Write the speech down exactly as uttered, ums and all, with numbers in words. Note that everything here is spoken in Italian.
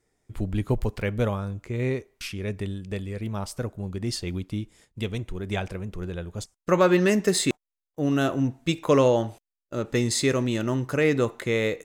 il pubblico potrebbero anche uscire del, delle remaster o comunque dei seguiti di avventure, di altre avventure della LucasArts. Probabilmente sì. Un, un piccolo uh, pensiero mio, non credo che